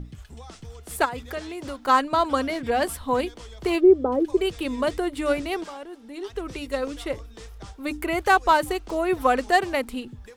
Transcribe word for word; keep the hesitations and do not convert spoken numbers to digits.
સાયકલની દુકાનમાં મને રસ હોય તેવી બાઇકની કિંમતો જોઈને મારું દિલ તૂટી ગયું છે. વિક્રેતા પાસે કોઈ વળતર નથી.